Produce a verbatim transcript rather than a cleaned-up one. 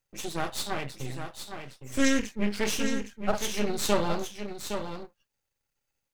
which is outside here. Outside here. Food, nutrition, food, oxygen, and so on. Oxygen and so on.